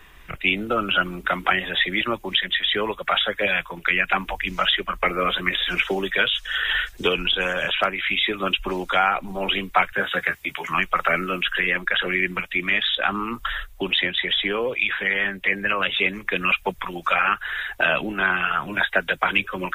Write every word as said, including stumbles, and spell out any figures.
partint doncs, amb campanyes de civisme, conscienciació. El que passa que, com que hi ha tan poca inversió per part de les administracions públiques, doncs eh, es fa difícil doncs, provocar molts impactes d'aquest tipus, no? I per tant doncs, creiem que s'hauria d'invertir més en conscienciació i fer entendre a la gent que no es pot provocar eh, una, un estat de pànic com el